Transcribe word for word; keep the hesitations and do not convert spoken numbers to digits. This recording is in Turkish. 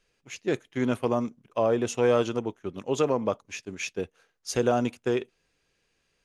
İşte ya kütüğüne falan aile soy ağacına bakıyordun. O zaman bakmıştım işte. Selanik'te